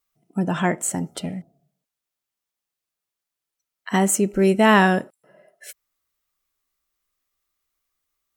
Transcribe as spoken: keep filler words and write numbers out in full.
or the heart center. As you breathe out,